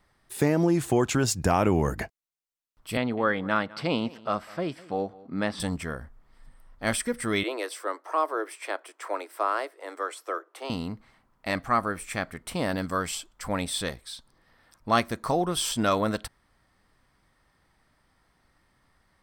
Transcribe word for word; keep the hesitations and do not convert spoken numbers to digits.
family fortress dot org. January nineteenth, a faithful messenger. Our scripture reading is from Proverbs chapter twenty-five and verse thirteen and Proverbs chapter ten and verse twenty-six. Like the coldest snow in the